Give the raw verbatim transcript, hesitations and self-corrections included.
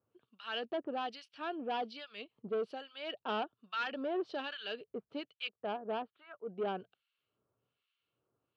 भारतक राजस्थान राज्यमे जैसलमेर आ बाड़मेर शहर लग स्थित एकटा राष्ट्रीय उद्यान